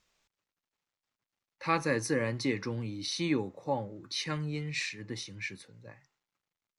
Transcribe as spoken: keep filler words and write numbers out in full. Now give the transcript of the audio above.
它在自然界中以稀有矿物羟铟石的形式存在。